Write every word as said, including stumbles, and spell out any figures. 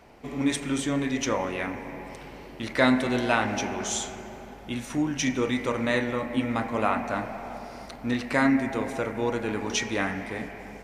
Un'esplosione di gioia, il canto dell'Angelus, il fulgido ritornello Immacolata, nel candido fervore delle voci bianche,